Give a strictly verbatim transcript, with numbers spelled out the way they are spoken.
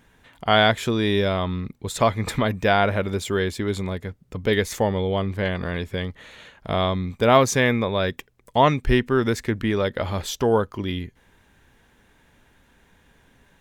I actually um, was talking to my dad ahead of this race. He wasn't like a, the biggest Formula One fan or anything. Um, that I was saying that like on paper, this could be like a historically